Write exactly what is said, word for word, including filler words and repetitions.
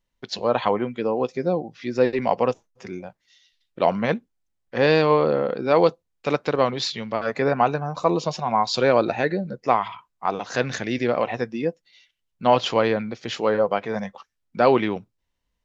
بيت صغيره حواليهم كده اهوت كده، وفي زي مقبره ال- العمال. آه، دوت تلات ارباع ونص يوم. بعد كده يا معلم هنخلص مثلا على العصريه ولا حاجه، نطلع على الخان الخليلي بقى والحتت ديت، نقعد شويه نلف شويه وبعد كده ناكل. ده اول يوم.